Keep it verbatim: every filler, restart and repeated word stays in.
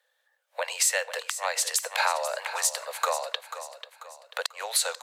when he said that Christ is the power and wisdom of God, but he also